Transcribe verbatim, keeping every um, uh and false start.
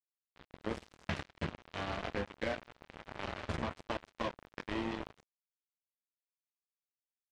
Terus uh, ada juga smart stop stop. Jadi